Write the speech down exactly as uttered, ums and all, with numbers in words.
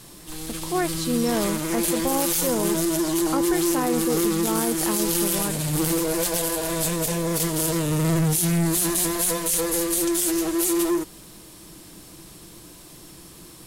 Of course, you know, as the ball fills, the upper side of it will rise out of the water.